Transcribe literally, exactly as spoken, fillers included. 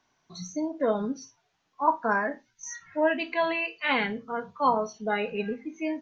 The symptoms occur sporadically and are caused by a deficiency